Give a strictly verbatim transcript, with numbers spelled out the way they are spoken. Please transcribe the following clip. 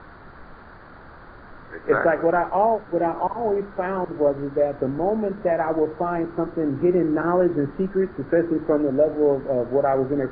Exactly. It's like what I all what I always found was is that the moment that I would find something hidden knowledge and secrets, especially from the level of, of what I was in